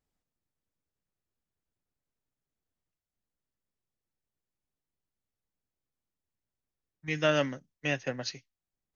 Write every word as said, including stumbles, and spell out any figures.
Ni nada más. Me hace algo así.